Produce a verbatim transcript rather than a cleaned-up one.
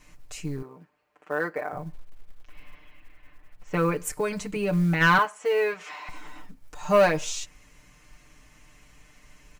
to Virgo. So it's going to be a massive push